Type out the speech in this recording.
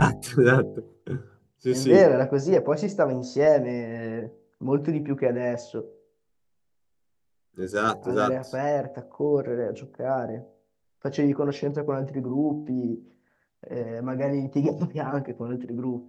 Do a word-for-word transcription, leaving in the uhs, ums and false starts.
Esatto, esatto. Sì, È vero, sì. era così e poi si stava insieme, eh, molto di più che adesso. Esatto, All'aria esatto. aperta, a correre, a giocare. Facevi conoscenza con altri gruppi, eh, magari litigavi anche con altri gruppi.